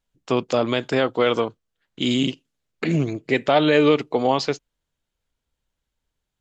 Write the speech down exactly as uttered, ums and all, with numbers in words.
Totalmente de acuerdo. ¿Y qué tal, Edward? ¿Cómo haces?